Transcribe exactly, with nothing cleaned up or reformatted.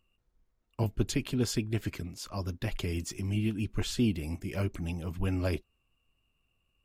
Of particular significance are the decades immediately preceding the opening of Winlaton.